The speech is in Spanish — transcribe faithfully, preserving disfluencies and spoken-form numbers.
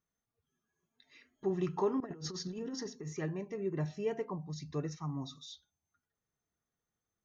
Publicó numerosos libros, especialmente biografías de compositores famosos.